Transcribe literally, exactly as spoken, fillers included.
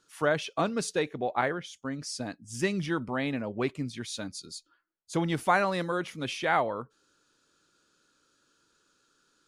fresh, unmistakable Irish Spring scent zings your brain and awakens your senses. So when you finally emerge from the shower,